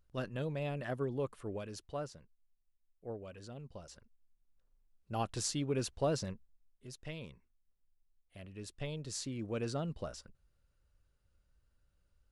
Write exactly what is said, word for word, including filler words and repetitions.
Let no man ever look for what is pleasant, or what is unpleasant. Not to see what is pleasant is pain, and it is pain to see what is unpleasant.